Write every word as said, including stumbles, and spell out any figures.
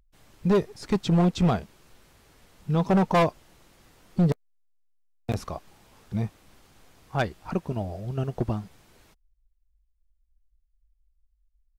で、スケッチもういちまい。なかなかいいんじゃないですか。ね。はい。ハルクの女の子版。